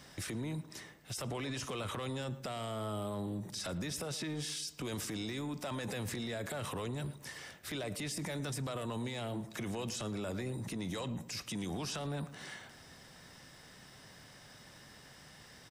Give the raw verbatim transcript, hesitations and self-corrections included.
Η φημή στα πολύ δύσκολα χρόνια τα... της αντίστασης, του εμφυλίου, τα μεταεμφυλιακά χρόνια, φυλακίστηκαν, ήταν στην παρανομία, κρυβόντουσαν δηλαδή, τους κυνηγούσαν.